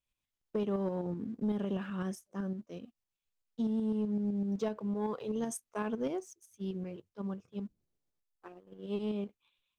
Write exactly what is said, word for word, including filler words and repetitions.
pero me relaja bastante. Y mm, ya como en las tardes, sí me tomo el tiempo para leer